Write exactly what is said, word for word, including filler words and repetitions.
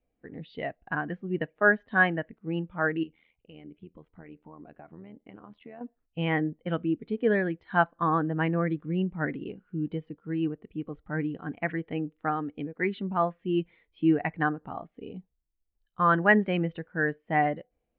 partnership. Uh, this will be the first time that the Green Party and the People's Party form a government in Austria. And it'll be particularly tough on the minority Green Party, who disagree with the People's Party on everything from immigration policy to economic policy. On Wednesday, Mister Kurz said,